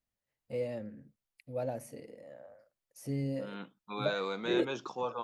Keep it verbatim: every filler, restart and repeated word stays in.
Et euh, voilà, c'est... euh, c'est... Hmm. Ouais, ouais, mais, mais je crois,